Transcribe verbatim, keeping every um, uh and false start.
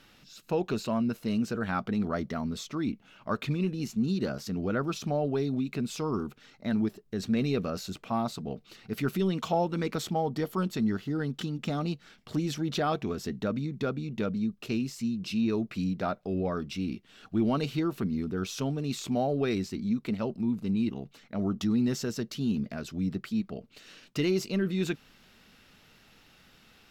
focus on the things that are happening right down the street. Our communities need us in whatever small way we can serve, and with as many of us as possible. If you're feeling called to make a small difference and you're here in King County, please reach out to us at w w w dot k c gop dot org. We want to hear from you. There are so many small ways that you can help move the needle, and we're doing this as a team, as we the people. Today's interview is a